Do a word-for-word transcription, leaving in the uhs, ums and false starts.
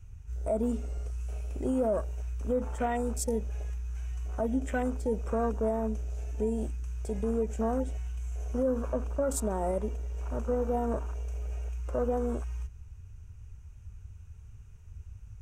Eddie, Leo, you're trying to, are you trying to program me to do your chores? Leo, of course not, Eddie. I program, programming